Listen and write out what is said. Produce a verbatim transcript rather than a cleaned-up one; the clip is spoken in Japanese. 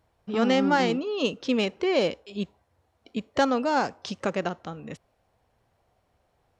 よねんまえに決めてい行ったのがきっかけだったんです。